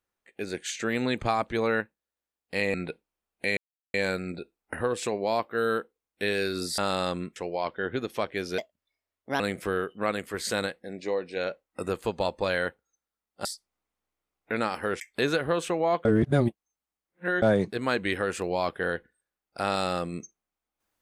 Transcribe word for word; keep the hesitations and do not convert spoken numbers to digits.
is extremely popular, and and, and Herschel Walker is um Herschel Walker. Who the fuck is it? Running for running for Senate in Georgia, the football player. Uh, or not Herschel. Is it Herschel Walker? Her, it might be Herschel Walker. Um,